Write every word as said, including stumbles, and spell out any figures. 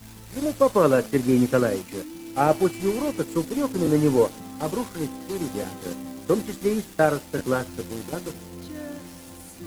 Ему попало от Сергея Николаевича, а после урока с упреками на него обрушились все ребята, в том числе и староста класса Булгаков.